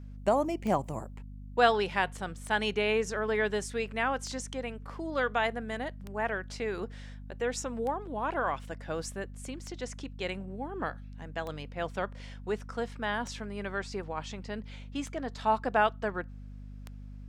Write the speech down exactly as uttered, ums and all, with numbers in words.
Bellamy Palethorpe. Well, we had some sunny days earlier this week. Now it's just getting cooler by the minute, wetter too. But there's some warm water off the coast that seems to just keep getting warmer. I'm Bellamy Palethorpe with Cliff Mass from the University of Washington. He's going to talk about the re-